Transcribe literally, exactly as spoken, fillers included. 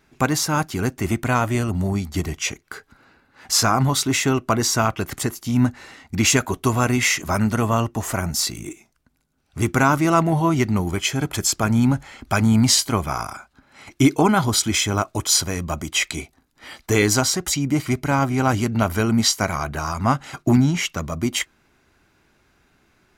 padesáti lety vyprávěl můj dědeček. Sám ho slyšel padesát let předtím, když jako tovaryš vandroval po Francii. Vyprávěla mu ho jednou večer před spaním paní Mistrová. I ona ho slyšela od své babičky. Té zase příběh vyprávěla jedna velmi stará dáma, u níž ta babička